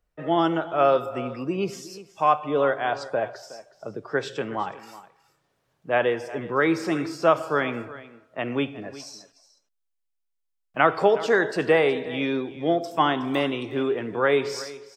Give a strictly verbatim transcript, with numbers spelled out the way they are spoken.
one of the least popular aspects of the Christian life. That is, embracing suffering and weakness. In our culture today, you won't find many who embrace